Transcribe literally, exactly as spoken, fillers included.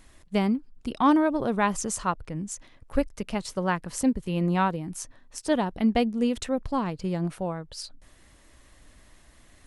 Then the Honorable Erastus Hopkins, quick to catch the lack of sympathy in the audience, stood up and begged leave to reply to young Forbes.